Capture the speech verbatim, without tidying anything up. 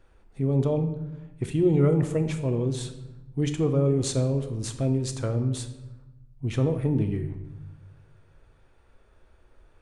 He went on, "If you and your own French followers wish to avail yourselves of the Spaniards' terms, we shall not hinder you."